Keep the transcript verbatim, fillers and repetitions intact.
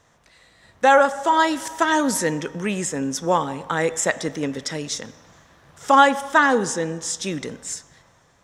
There are five thousand reasons why I accepted the invitation. five thousand students.